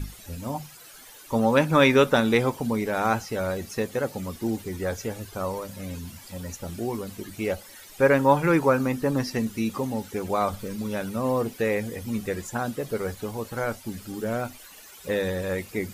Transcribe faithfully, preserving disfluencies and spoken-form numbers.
¿no? Como ves, no he ido tan lejos como ir a Asia, etcétera, como tú, que ya sí has estado en, en Estambul o en Turquía. Pero en Oslo igualmente me sentí como que, wow, estoy muy al norte, es, es muy interesante, pero esto es otra cultura eh, que,